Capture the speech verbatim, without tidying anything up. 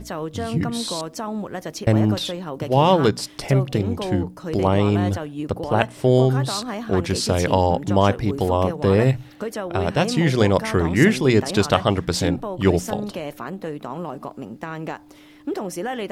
就將今個週末咧就設為一個最後嘅期限，就警告佢哋話咧，就如果咧國家黨喺限期之前唔作出回覆嘅話咧，佢就會喺無國家黨聲明底下咧宣佈佢新嘅反對黨內閣名單㗎。咁同時咧，你